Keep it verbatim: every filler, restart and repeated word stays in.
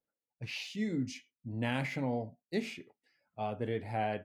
a huge national issue, uh, that it had